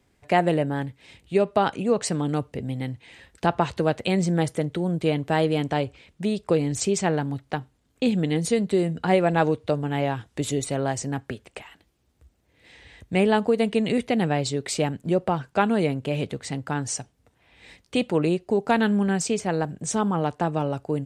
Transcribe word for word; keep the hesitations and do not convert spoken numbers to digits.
kävelemään, jopa juoksemaan oppiminen tapahtuvat ensimmäisten tuntien, päivien tai viikkojen sisällä, mutta ihminen syntyy aivan avuttomana ja pysyy sellaisena pitkään. Meillä on kuitenkin yhteneväisyyksiä jopa kanojen kehityksen kanssa. Tipu liikkuu kananmunan sisällä samalla tavalla kuin